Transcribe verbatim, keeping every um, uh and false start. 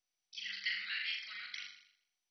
y los termales con otros